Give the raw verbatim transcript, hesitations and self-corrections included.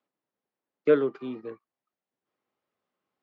चलो ठीक है।